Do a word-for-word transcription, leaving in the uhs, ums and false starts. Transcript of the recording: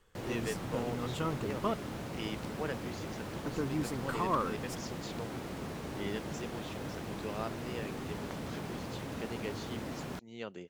d'événements et pour moi la musique ça peut causer les, les mêmes sentiments et les mêmes émotions, ça peut te ramener avec des émotions très positives, très négatives, des souvenirs, des,